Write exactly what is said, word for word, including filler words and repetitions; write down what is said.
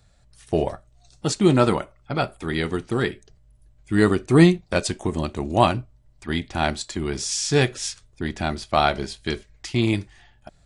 four. Let's do another one. How about three over three? three over three, that's equivalent to one. three times two is six. three times five is fifteen.